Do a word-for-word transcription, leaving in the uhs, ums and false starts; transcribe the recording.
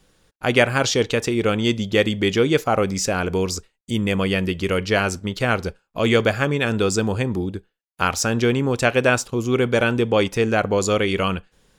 اگر هر شرکت ایرانی دیگری به جای فرادیس البرز این نمایندگی را جذب می‌کرد، آیا به همین اندازه مهم بود؟ ارسنجانی معتقد است حضور برند بایتل در بازار ایران